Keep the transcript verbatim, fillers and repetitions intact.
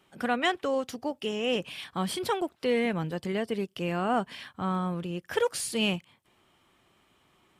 그러면 또 두 곡의 어, 신청곡들 먼저 들려드릴게요. 어, 우리 크룩스의